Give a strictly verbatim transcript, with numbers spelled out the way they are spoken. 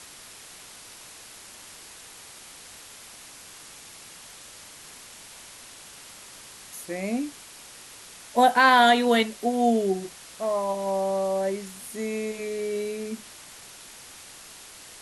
Sí. O- ay, buen U. Ay, sí.